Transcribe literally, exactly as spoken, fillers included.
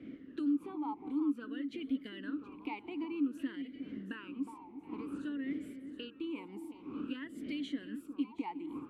तुमचं वापरून जवळची ठिकाणं कॅटेगरीनुसार banks, restaurants, A T Ms, gas stations इत्यादी.